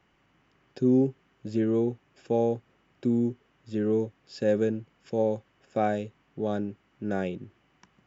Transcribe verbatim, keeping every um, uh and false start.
two zero four two zero seven four five one nine